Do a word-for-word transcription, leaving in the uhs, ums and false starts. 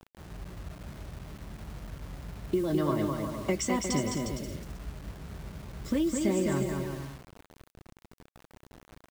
Illinois. Accepted. Please say up.